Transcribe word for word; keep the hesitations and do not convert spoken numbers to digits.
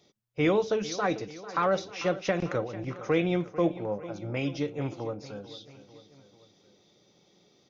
He also cited Taras Shevchenko and Ukrainian folklore as major influences.